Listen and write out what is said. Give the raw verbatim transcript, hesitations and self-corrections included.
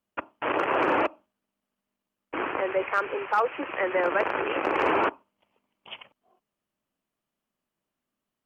And they come in pouches and they're wet meat.